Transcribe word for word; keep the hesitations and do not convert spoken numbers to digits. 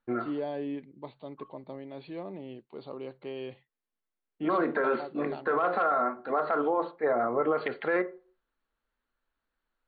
No, sí hay bastante contaminación y pues habría que ir no, y te, más de la te vas a, te vas al bosque a ver las estrellas